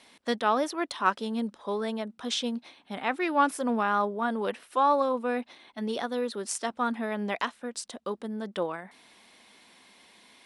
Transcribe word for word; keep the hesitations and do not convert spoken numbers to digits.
The dollies were talking and pulling and pushing, and every once in a while one would fall over and the others would step on her in their efforts to open the door.